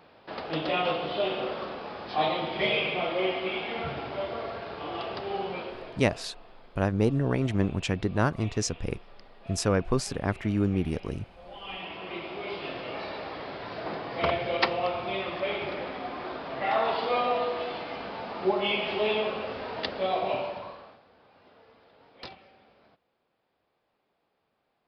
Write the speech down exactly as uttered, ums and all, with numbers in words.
is down at the center. I can change my wave feature. I'm not fooling with it. Yes, but I've made an arrangement which I did not anticipate, and so I posted after you immediately. forty inch later, uh,